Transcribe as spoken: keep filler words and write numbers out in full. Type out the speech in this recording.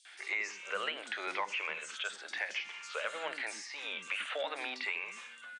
is the link to the document is just attached. So everyone can see before the meeting